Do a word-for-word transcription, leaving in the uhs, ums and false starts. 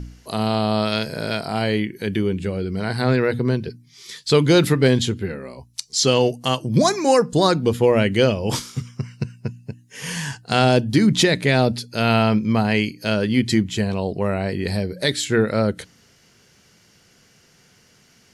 uh, I, I do enjoy them, and I highly recommend it. So good for Ben Shapiro. So uh, one more plug before I go. Uh, do check out um, my uh, YouTube channel where I have extra uh,